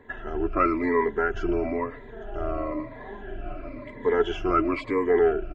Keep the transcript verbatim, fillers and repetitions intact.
Uh, we'll probably lean on the backs a little more. Um, but I just feel like we're still going to